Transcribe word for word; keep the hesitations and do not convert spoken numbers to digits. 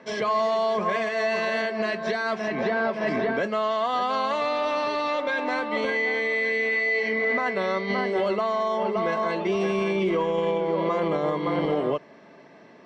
شاه نجف به نام نبی منم غلام علی و منم